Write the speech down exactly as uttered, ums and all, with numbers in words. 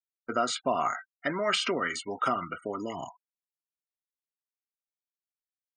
thus far, and more stories will come before long.